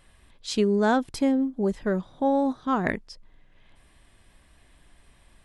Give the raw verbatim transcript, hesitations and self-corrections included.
She loved him with her whole heart.